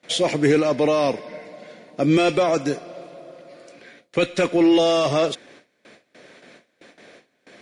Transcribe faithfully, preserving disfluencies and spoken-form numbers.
صحبه الأبرار. أما بعد، فاتقوا الله